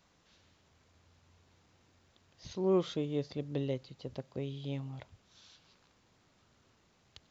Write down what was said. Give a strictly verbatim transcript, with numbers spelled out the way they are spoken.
слушай если блядь у тебя такой юмор